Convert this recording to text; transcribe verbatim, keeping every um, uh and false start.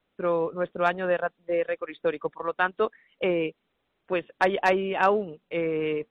nuestro, nuestro año de, de récord histórico. Por lo tanto, eh, pues hay, hay aún eh,